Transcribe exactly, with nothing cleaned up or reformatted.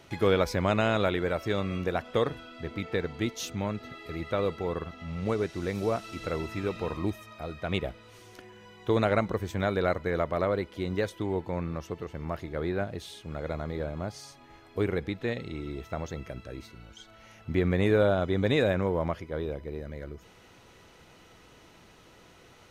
Pico de la semana, La liberación del actor, de Peter Bridgemont, editado por Mueve tu lengua y traducido por Luz Altamira. Toda una gran profesional del arte de la palabra y quien ya estuvo con nosotros en Mágica Vida, es una gran amiga además. Hoy repite y estamos encantadísimos. Bienvenida, bienvenida de nuevo a Mágica Vida, querida amiga Luz.